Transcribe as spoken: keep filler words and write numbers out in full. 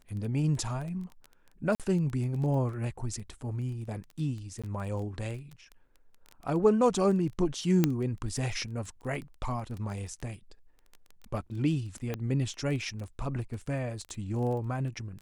In the meantime, nothing being more requisite for me than ease in my old age, I will not only put you in possession of great part of my estate, but leave the administration of public affairs to your management.